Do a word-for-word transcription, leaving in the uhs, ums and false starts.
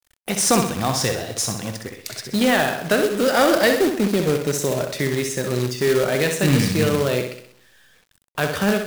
It's something. I'll say that. It's something. It's great. It's great. Yeah. That, that, I, I've been thinking about this a lot too recently too. I guess I just mm-hmm. feel like I've kind of